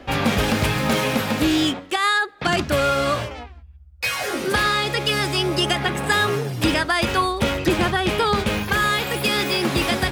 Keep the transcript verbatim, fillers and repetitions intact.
ギガバイト毎度求人ギガたくさんギガバイトギガバイト毎度求人ギガたくさん